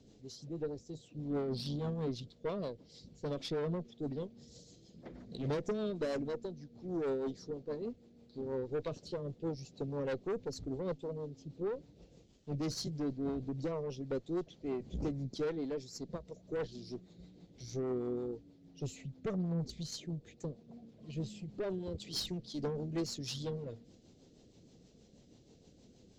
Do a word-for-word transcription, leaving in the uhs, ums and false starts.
décidé de rester sous euh, J un et J trois, euh, ça marchait vraiment plutôt bien. Et le matin, bah, le matin du coup, euh, il faut un pavé pour euh, repartir un peu justement à la côte parce que le vent a tourné un petit peu. On décide de, de, de bien ranger le bateau, tout est, tout est nickel. Et là, je sais pas pourquoi, je, je, je, je suis pas mon intuition, putain. Je suis pas mon intuition qui est d'enrouler ce J un là.